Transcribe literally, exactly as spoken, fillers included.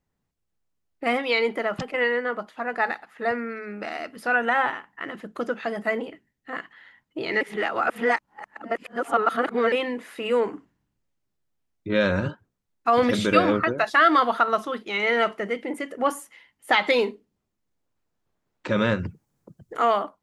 فاهم؟ يعني انت لو فاكر ان انا بتفرج على افلام ب- بسرعة، لا، انا في الكتب حاجة تانية. ها، يعني في لا وافلام بوصل لخمسين في يوم، ياه. او بتحب مش الرواية يوم حتى، وكده؟ عشان ما بخلصوش. يعني انا لو ابتديت من ست، بص، ساعتين. كمان. اه.